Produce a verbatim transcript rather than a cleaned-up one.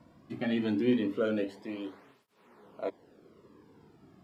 You can even do it in Flow Next to